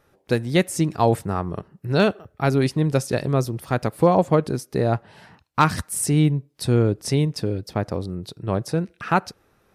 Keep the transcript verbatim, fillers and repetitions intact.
der jetzigen Aufnahme, ne? Also ich nehme das ja immer so einen Freitag vorher auf, heute ist der achtzehnter zehnter zweitausendneunzehn, hat